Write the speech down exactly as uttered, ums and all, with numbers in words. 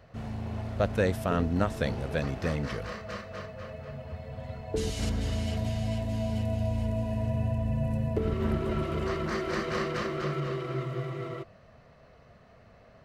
but they found nothing of any danger.